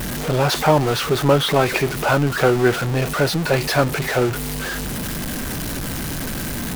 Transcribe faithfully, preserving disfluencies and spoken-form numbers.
The Las Palmas was most likely the Panuco River near present-day Tampico.